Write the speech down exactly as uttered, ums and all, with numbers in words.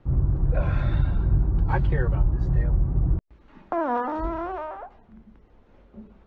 I care about this, Dale.